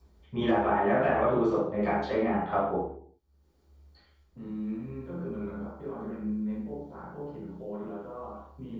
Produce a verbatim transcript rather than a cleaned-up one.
มีหลากหลายแล้วแต่วัตถุประสงค์ในการใช้งานครับผมอืมก็คือเหมือนเหมือนกับที่เราจะเป็นเน้นพวกศาสตร์พวกเขียนโค้ดแล้วก็มี